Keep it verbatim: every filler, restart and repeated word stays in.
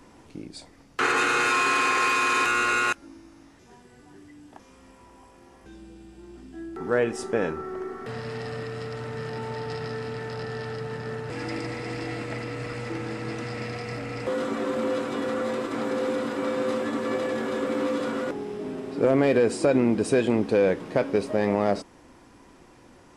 keys. Ready to spin. So I made a sudden decision to cut this thing last